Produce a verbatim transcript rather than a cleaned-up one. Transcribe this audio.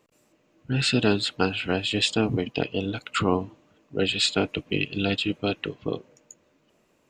Residents must register with the electoral register to be eligible to vote.